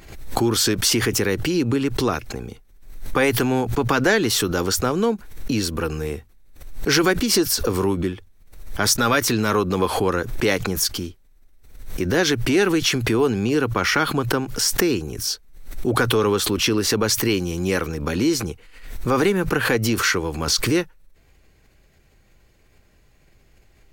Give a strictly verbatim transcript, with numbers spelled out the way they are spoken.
Курсы психотерапии были платными, поэтому попадали сюда в основном избранные. Живописец Врубель, основатель народного хора Пятницкий и даже первый чемпион мира по шахматам Стейниц, у которого случилось обострение нервной болезни во время проходившего в Москве